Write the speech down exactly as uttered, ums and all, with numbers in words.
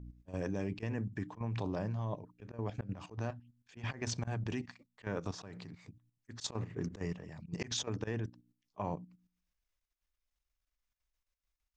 آه، الأجانب بيكونوا مطلعينها كده وإحنا بناخدها. في حاجة اسمها بريك ذا سايكل، اكسر الدايرة، يعني اكسر دايرة. اه.